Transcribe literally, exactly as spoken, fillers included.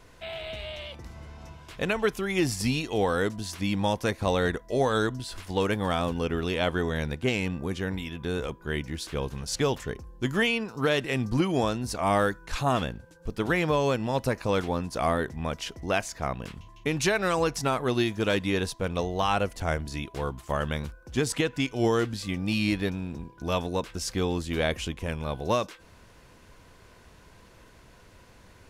And number three is Z Orbs, the multicolored orbs floating around literally everywhere in the game, which are needed to upgrade your skills in the skill tree. The green, red, and blue ones are common, but the rainbow and multicolored ones are much less common. In general, it's not really a good idea to spend a lot of time Z Orb farming. Just get the orbs you need and level up the skills you actually can level up.